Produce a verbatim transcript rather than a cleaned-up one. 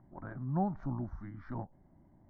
non sull'ufficio.